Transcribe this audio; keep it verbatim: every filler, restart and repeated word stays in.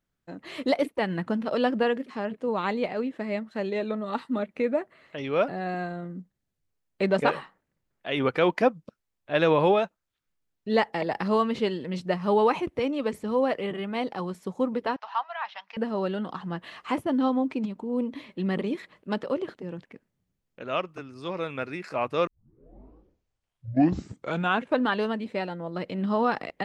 لا استنى، كنت هقول لك درجة حرارته عالية قوي فهي مخليه لونه احمر كده. ايوه. آم، ايه ده ك... صح؟ ايوه كوكب، الا وهو. لا لا، هو مش ال... مش ده، هو واحد تاني، بس هو الرمال او الصخور بتاعته حمراء عشان كده هو لونه احمر. حاسه ان هو ممكن يكون المريخ. ما تقولي اختيارات كده. الارض، الزهره، المريخ، عطارد. بص انا عارفه المعلومه دي فعلا والله، ان هو